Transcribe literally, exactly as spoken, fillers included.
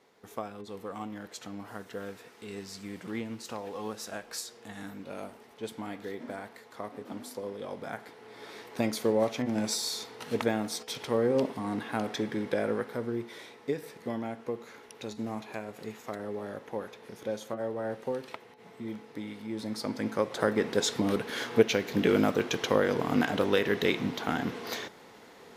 files over on your external hard drive is you'd reinstall O S X and uh, just migrate back, copy them slowly all back. Thanks for watching this advanced tutorial on how to do data recovery if your MacBook does not have a FireWire port. If it has FireWire port, you'd be using something called target disk mode, which I can do another tutorial on at a later date and time.